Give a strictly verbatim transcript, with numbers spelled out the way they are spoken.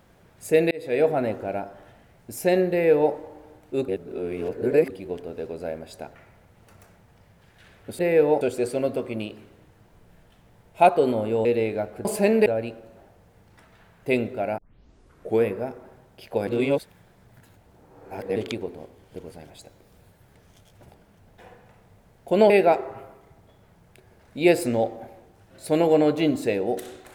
洗礼者ヨハネから洗礼を受ける出来事でございました。洗礼を、そしてその時に鳩のような霊が来る洗礼があり、天から声が聞こえるような出来事でございました。この霊がイエスのその後の人生を